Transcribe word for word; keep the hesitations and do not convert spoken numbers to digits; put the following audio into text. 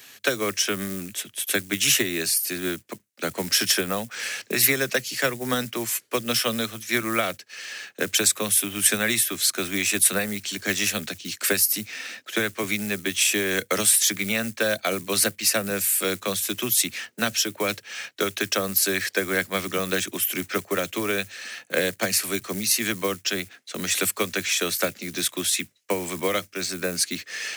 tego, czym co, co jakby dzisiaj jest taką przyczyną, to jest wiele takich argumentów podnoszonych od wielu lat przez konstytucjonalistów. Wskazuje się co najmniej kilkadziesiąt takich kwestii, które powinny być rozstrzygnięte albo zapisane w konstytucji. Na przykład dotyczących tego, jak ma wyglądać ustrój prokuratury, Państwowej Komisji Wyborczej, co myślę w kontekście ostatnich dyskusji po wyborach prezydenckich